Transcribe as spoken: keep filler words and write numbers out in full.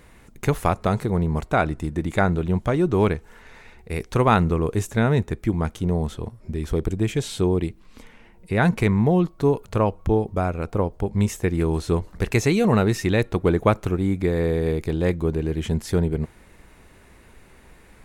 che ho fatto anche con Immortality, dedicandogli un paio d'ore e trovandolo estremamente più macchinoso dei suoi predecessori e anche molto troppo barra troppo misterioso, perché se io non avessi letto quelle quattro righe che leggo delle recensioni per